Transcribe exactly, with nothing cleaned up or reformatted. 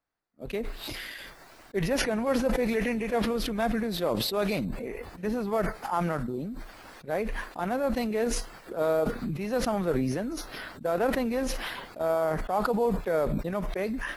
Okay, it just converts the fake latent data flows to MapReduce jobs. So again, this is what I'm not doing, right? Another thing is, uh, these are some of the reasons. The other thing is, uh, talk about uh, you know peg.